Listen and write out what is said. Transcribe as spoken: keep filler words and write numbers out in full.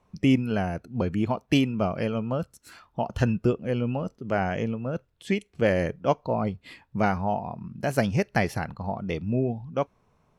tin là bởi vì họ tin vào Elon Musk, họ thần tượng Elon Musk và Elon Musk tweet về Dogecoin và họ đã dành hết tài sản của họ để mua Dogecoin.